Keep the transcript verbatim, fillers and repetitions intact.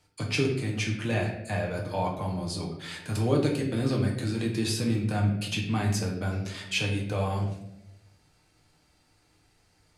A csökkentsük le elvet alkalmazzuk. Tehát voltaképpen ez a megközelítés szerintem kicsit mindsetben segít a